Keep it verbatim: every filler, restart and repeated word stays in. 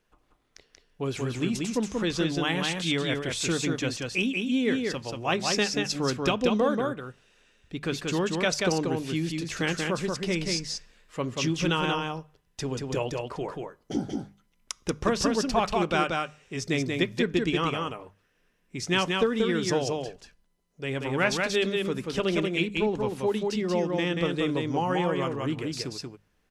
was released from prison last year after serving just eight years of a life sentence for a double murder because George Gascon refused to transfer his case from juvenile to adult court. The person we're talking about is named Victor Bibiano. He's now thirty years old. They have arrested him for the killing in April of a forty-two-year-old man by the name of Mario Rodriguez.